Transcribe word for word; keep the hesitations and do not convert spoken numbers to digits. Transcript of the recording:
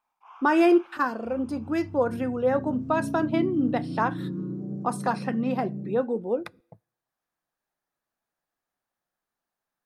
Mae ein car yn digwydd bod rhywle o gwmpas fan hyn bellach, os gall hynny helpu o gwbl.